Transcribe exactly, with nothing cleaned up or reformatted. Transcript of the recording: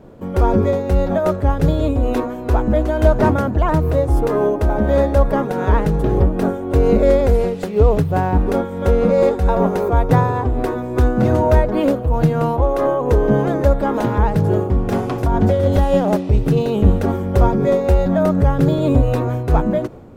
Pape, look at me. Pape, don't look at my black face. So, Pape, look at my heart. Hey, hey, Jehovah. Hey, our Father. You are the coin. Look at my heart. Pape, lay your picking. Pape, look at me. Pape.